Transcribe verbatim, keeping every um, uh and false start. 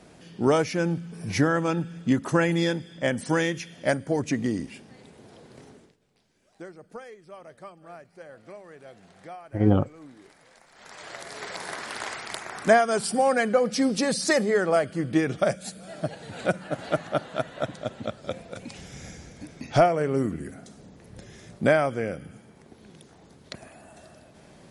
Russian, German, Ukrainian, and French, and Portuguese. There's a praise ought to come right there. Glory to God. Hallelujah. Now this morning, don't you just sit here like you did last night. Hallelujah. Now then.